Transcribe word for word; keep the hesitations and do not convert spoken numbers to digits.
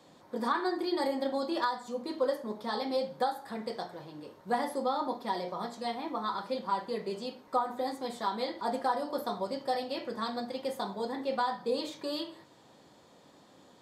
प्रधानमंत्री नरेंद्र मोदी आज UP police मुख्यालय में दस घंटे तक रहेंगे। वह सुबह मुख्यालय पहुंच गए हैं। वहां अखिल भारतीय डीजी कॉन्फ्रेंस में शामिल अधिकारियों को संबोधित करेंगे। प्रधानमंत्री के संबोधन के बाद देश के